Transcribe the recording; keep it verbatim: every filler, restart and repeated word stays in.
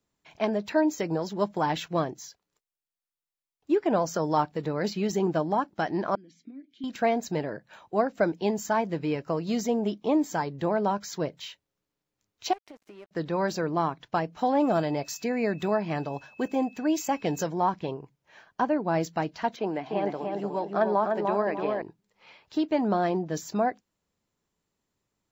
and the turn signals will flash once. You can also lock the doors using the lock button on the smart key transmitter or from inside the vehicle using the inside door lock switch. Check to see if the doors are locked by pulling on an exterior door handle within three seconds of locking. Otherwise, by touching the handle, the handle you will you unlock, will unlock the door, door again. Keep in mind the smart